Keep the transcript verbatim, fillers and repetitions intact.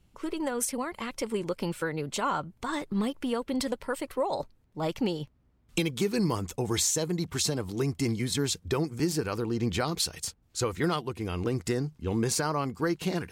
including those who aren't actively looking for a new job, but might be open to the perfect role, like me. In a given month, over seventy percent of LinkedIn users don't visit other leading job sites. So if you're not looking on LinkedIn, you'll miss out on great candidates